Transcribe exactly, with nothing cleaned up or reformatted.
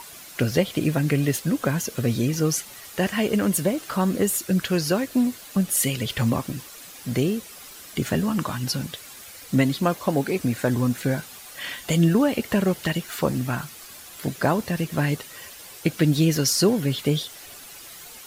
Då säger evangelist Lukas över Jesus, dass er in uns Welt kommen ist, um zu säugen und selig zu machen. Die, die verloren gegangen sind. Manchmal komm auch ich mich verloren für. Denn lur ich darauf, dass ich gefunden war. Wo gaut, dass ich weit, ich bin Jesus so wichtig,